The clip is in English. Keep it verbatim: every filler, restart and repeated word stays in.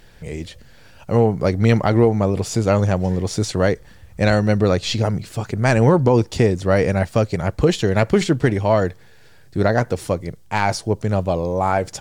age. I remember like me and I grew up with my little sister. I only have one little sister, right? And I remember like she got me fucking mad, and we were both kids, right? And I fucking I pushed her, and I pushed her pretty hard, dude. I got the fucking ass whooping of a lifetime.